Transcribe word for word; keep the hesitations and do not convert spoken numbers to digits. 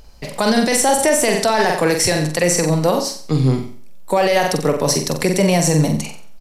Cuando empezaste a hacer toda la colección de tres segundos, uh-huh. ¿cuál era tu propósito? ¿Qué tenías en mente?